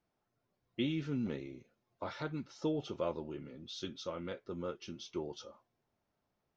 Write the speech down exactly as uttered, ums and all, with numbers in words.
Even me, I hadn't thought of other women since I met the merchant's daughter.